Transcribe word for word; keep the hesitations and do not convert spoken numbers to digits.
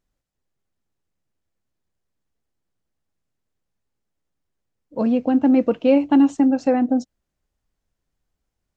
Oye, cuéntame, ¿por qué están haciendo ese evento? en-